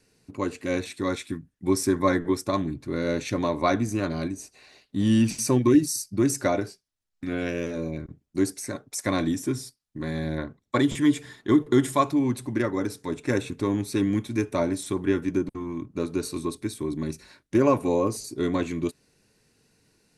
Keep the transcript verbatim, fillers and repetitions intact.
um podcast que eu acho que você vai gostar muito. É, chama Vibes em Análise. E são dois, dois caras, é, dois psica- psicanalistas. É, aparentemente, eu, eu de fato descobri agora esse podcast, então eu não sei muitos detalhes sobre a vida do- das, dessas duas pessoas, mas pela voz, eu imagino